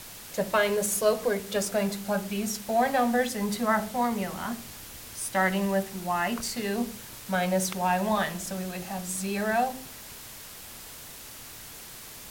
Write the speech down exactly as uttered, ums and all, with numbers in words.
To find the slope, we're just going to plug these four numbers into our formula, starting with y two minus y one. So we would have zero